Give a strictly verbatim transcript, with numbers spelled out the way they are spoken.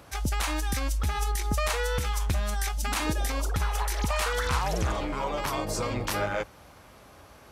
I'm gonna pop some cat.